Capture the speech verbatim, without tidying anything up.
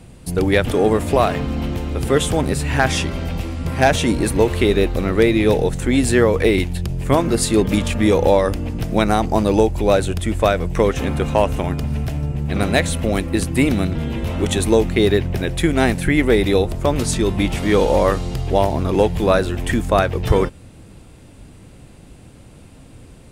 that we have to overfly. The first one is Hashi. Hashi is located on a radial of three oh eight from the Seal Beach V O R when I'm on the localizer two five approach into Hawthorne. And the next point is Demon, which is located in a two ninety-three radial from the Seal Beach V O R while on the localizer two five approach.